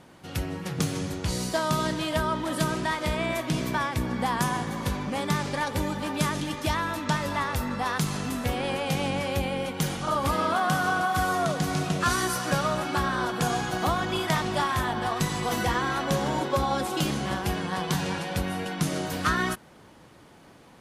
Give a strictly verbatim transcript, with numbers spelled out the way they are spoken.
Το όνειρό μου ζωντανεύει πάντα με ένα τραγούδι, μια γλυκιά μπαλάντα. Ναι, oh, oh, άσπρο μαύρο όνειρα κάνω, κοντά μου πως γυρνάς.